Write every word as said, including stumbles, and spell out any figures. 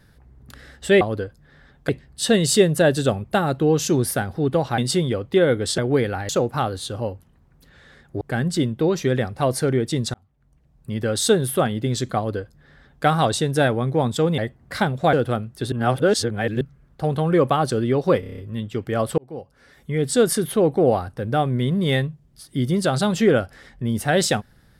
所以的趁现在这种大多数散户都还相信有第二个在未来受怕的时候，我赶紧多学两套策略进场，你的胜算一定是高的。刚好现在玩广周年看坏社团，就是然后通通六八折的优惠，那你就不要错过，因为这次错过啊，等到明年已经涨上去了，你才想